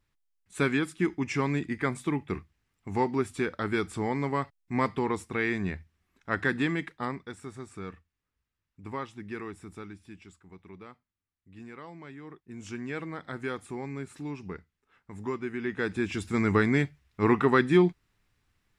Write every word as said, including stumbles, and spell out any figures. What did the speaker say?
Советский ученый и конструктор в области авиационного моторостроения, академик АН СССР, дважды Герой социалистического труда, генерал-майор инженерно-авиационной службы. В годы Великой Отечественной войны руководил